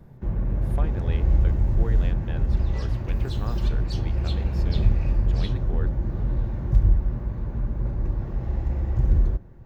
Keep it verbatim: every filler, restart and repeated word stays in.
Finally, the Quarryland Men's Chorus Winter Concert will be coming soon. Join the chorus.